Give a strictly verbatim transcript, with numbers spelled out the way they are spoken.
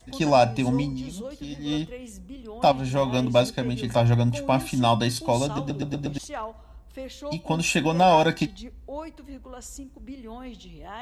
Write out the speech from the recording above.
que lá tem um menino que ele tava jogando, basicamente, ele tava jogando tipo uma final da escola dele. E quando chegou na hora que